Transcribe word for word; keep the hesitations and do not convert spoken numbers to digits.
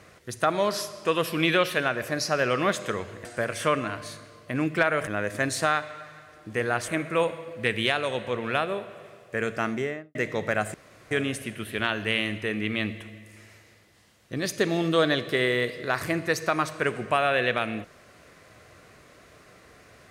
Estamos todos unidos en la defensa de lo nuestro, personas, en un claro en la defensa del ejemplo de diálogo por un lado, pero también de cooperación institucional, de entendimiento. En este mundo en el que la gente está más preocupada de levantar